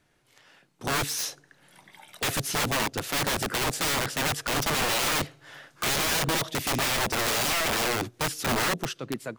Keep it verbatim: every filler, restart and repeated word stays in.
Berufsoffizier wurde. Fängt also ganz, ganz, ganz normal an, macht die viele andere Jahre, bis zum Oberst, da gibt es